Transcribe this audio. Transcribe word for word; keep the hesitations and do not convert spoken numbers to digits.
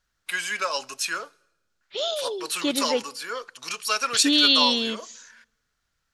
gözüyle aldatıyor. Fatma Turgut'u Gerizek. aldatıyor. Grup zaten o şekilde dağılıyor. Pis.